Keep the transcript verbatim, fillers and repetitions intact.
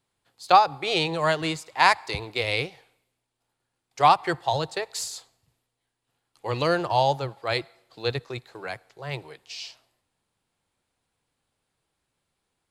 Stop being, or at least acting, gay. Drop your politics, or learn all the right politically correct language.